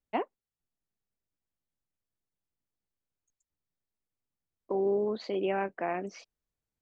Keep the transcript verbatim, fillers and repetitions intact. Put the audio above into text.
¿Ya? Uh, sería bacán. Sí.